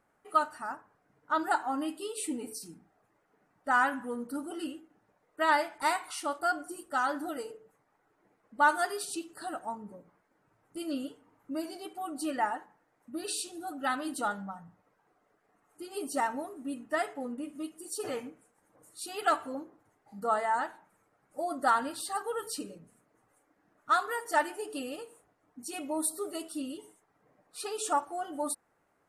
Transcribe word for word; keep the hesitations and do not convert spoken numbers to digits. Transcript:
কথা আমরা অনেকেই শুনেছি। তার গ্রন্থগুলি প্রায় এক শতাব্দী কাল ধরে বাঙালির শিক্ষার অঙ্গ। তিনি মেদিনীপুর জেলার বীরসিংহ গ্রামে জন্মান। তিনি যেমন বিদ্যায় পণ্ডিত ব্যক্তি ছিলেন, সেই রকম দয়ার ও দানের সাগরও ছিলেন। আমরা চারিদিকে যে বস্তু দেখি, সেই সকল বস্তু